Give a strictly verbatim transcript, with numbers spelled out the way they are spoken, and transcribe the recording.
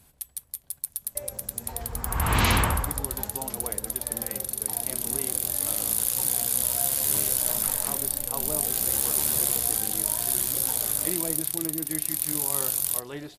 People are just blown away. They're just amazed. They can't believe uh, how, this, how well this thing works. Anyway, just want to introduce you to our, our latest